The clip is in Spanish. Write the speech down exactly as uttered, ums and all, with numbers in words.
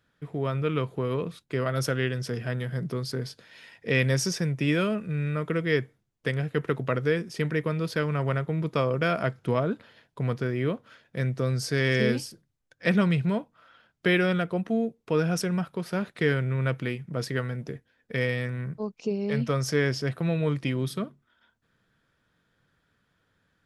jugando los juegos que van a salir en seis años. Entonces, en ese sentido, no creo que tengas que preocuparte siempre y cuando sea una buena computadora actual, como te digo. Sí. Entonces, es lo mismo, pero en la compu podés hacer más cosas que en una Play, básicamente. En- Ok. entonces, es como multiuso.